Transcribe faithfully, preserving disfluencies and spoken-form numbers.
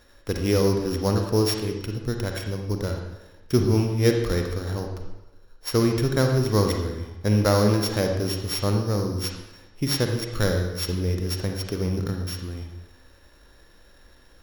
but he owed his wonderful escape to the protection of Buddha, to whom he had prayed for help. So he took out his rosary, and bowing his head as the sun rose, he said his prayers and made his thanksgiving earnestly.